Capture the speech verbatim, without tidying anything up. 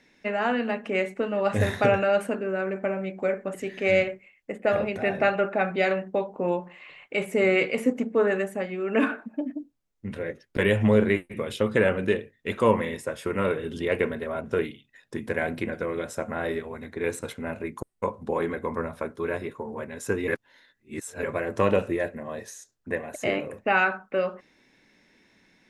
edad en la que esto no va a ser para nada saludable para mi cuerpo, así que estamos Total, intentando cambiar un poco ese, ese tipo de desayuno. re. Pero es muy rico. Yo generalmente es como mi desayuno del día que me levanto y estoy tranqui, no tengo que hacer nada y digo, bueno, quiero desayunar rico, voy y me compro unas facturas y es como, bueno, ese día. Y, pero para todos los días no es demasiado. Exacto.